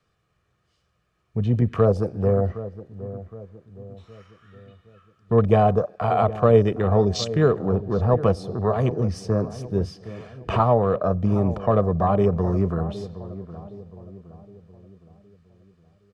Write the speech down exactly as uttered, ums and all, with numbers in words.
Would you be present there? Lord God, I pray that your Holy Spirit would, would help us rightly sense this power of being part of a body of believers.